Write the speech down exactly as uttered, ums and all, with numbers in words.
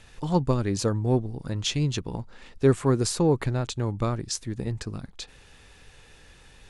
All bodies are mobile and changeable, therefore the soul cannot know bodies through the intellect.